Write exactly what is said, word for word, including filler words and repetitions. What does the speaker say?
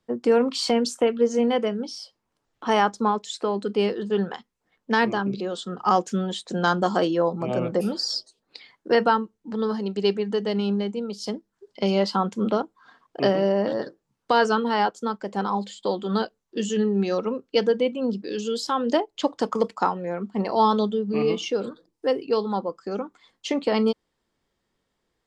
Diyorum ki Şems Tebrizi ne demiş? Hayatım alt üst oldu diye üzülme. Hı Nereden hı. biliyorsun altının üstünden daha iyi olmadığını Evet. demiş. Ve ben bunu hani birebir de deneyimlediğim için e, yaşantımda Hı hı. e, bazen hayatın hakikaten alt üst olduğuna üzülmüyorum. Ya da dediğin gibi üzülsem de çok takılıp kalmıyorum. Hani o an o Hı duyguyu hı. yaşıyorum ve yoluma bakıyorum. Çünkü hani